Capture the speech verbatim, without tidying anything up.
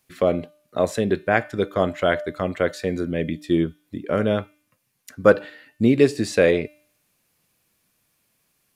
refund. I'll send it back to the contract. The contract sends it maybe to the owner. But needless to say,